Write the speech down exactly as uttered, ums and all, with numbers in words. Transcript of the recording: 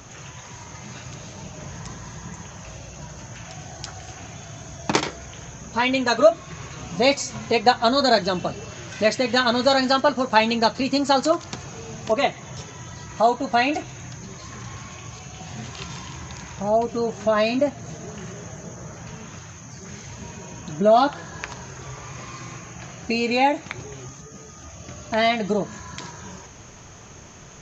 Finding the group. Let's take the another example. Let's take the another example for finding the three things also. Okay. How to find? How to find block, period, and group.